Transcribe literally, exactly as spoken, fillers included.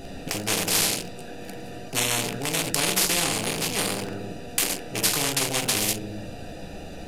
when it bites down on the camera, it's going to want to